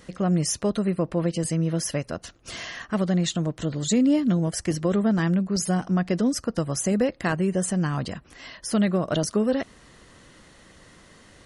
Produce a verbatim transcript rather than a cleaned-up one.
Рекламни спотови во повеќе земји во светот. А во денешно во продолжение, Наумовски зборува најмногу за македонското во себе, каде и да се наоѓа. Со него разговара